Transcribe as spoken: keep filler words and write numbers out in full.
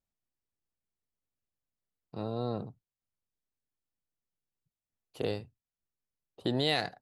อ่าโอเคทีเนี้ย